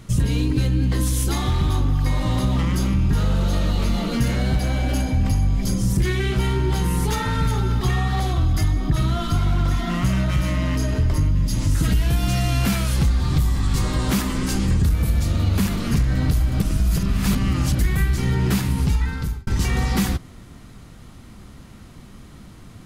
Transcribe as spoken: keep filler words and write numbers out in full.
Singing this song for my mother. Singing this song for my mother.